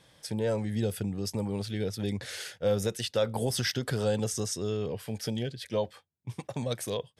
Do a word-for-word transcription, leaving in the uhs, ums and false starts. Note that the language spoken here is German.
irgendwie wiederfinden wirst in der Bundesliga. Deswegen äh, setze ich da große Stücke rein, dass das äh, auch funktioniert. Ich glaube, Max auch.